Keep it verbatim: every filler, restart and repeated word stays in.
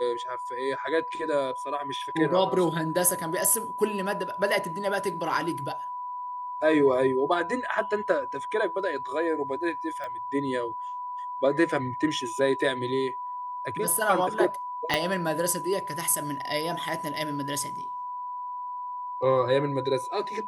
مش عارف ايه حاجات كده بصراحه مش فاكرها وجبر برضه. وهندسه، كان بيقسم كل ماده بقى. بدات الدنيا بقى تكبر عليك بقى. ايوه ايوه، وبعدين حتى انت تفكيرك بدأ يتغير وبدأت تفهم الدنيا، وبدأت تفهم تمشي ازاي تعمل ايه. اكيد بس انا طبعا بقول تفكيرك. لك، ايام المدرسه دي كانت احسن من ايام حياتنا، الايام المدرسه دي. اه ايام المدرسه اه اكيد